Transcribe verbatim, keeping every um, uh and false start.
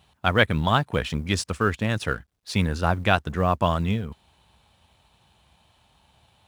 I reckon my question gets the first answer, seeing as I've got the drop on you.